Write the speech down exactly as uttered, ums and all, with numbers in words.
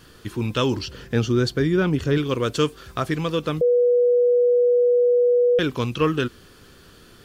y Funtaurs. En su despedida, Mikhail Gorbachov ha afirmado también el control del